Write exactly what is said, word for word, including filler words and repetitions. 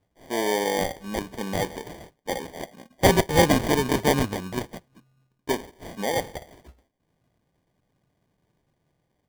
for mid-to-market body segment. Heavy, heavy sort of, if anything, just, just smaller stuff.